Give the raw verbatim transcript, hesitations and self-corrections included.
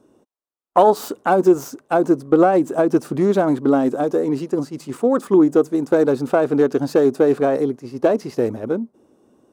als uit het, uit het beleid, uit het verduurzamingsbeleid, uit de energietransitie voortvloeit dat we in tweeduizend vijfendertig een C O twee vrij elektriciteitssysteem hebben,